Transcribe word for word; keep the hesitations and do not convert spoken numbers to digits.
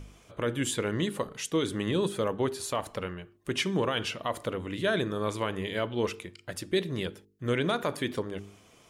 Продюсеры «Мифа», что изменилось в работе с авторами? Почему раньше авторы влияли на название и обложки, а теперь нет? Но Ренат ответил мне: